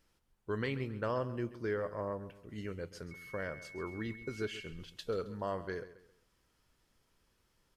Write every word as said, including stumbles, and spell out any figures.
Remaining non-nuclear armed units in France were repositioned to Marville.